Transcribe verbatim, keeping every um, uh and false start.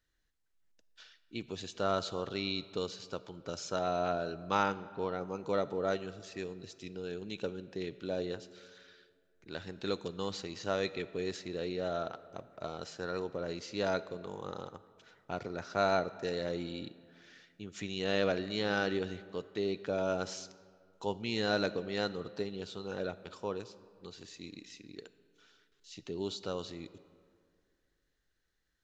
Y pues está Zorritos, está Punta Sal, Máncora. Máncora por años ha sido un destino de únicamente de playas. La gente lo conoce y sabe que puedes ir ahí a, a- a hacer algo paradisíaco, ¿no? A, a relajarte. Hay infinidad de balnearios, discotecas, comida. La comida norteña es una de las mejores. No sé si, si, si te gusta o si...